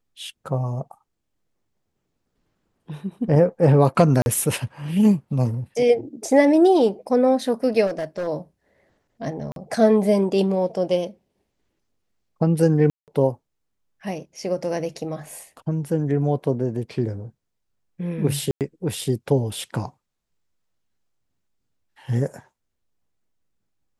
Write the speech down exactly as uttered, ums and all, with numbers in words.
鹿。え、え、わかんないです。何？ち、ちなみに、この職業だと、あの、完全リモートで、完全リモート、はい、仕事ができます。完全リモートでできる。うん。牛、牛と鹿。え、